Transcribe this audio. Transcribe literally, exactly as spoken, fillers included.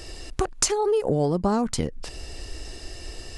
But tell me all about it.